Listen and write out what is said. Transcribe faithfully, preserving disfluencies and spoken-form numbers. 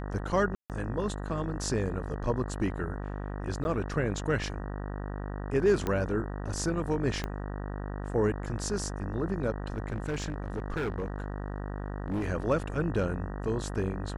The cardinal and most common sin of the public speaker is not a transgression. It is rather a sin of omission, for it consists in living up to the confession of the prayer book. We have left undone those things